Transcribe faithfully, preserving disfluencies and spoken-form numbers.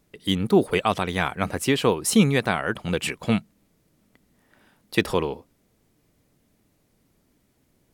引渡回澳大利亚，让他接受性虐待儿童的指控。据透露，